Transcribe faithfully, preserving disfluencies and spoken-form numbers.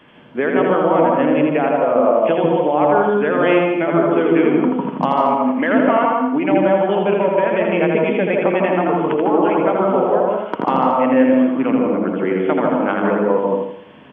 They're number one, and then we've got uh, Phillips Loggers, they're ranked number two. Um, Marathon, we know them a little bit about them, and I think you said they come in at number four, ranked number four. Um, and then we don't know number three, somewhere not real close.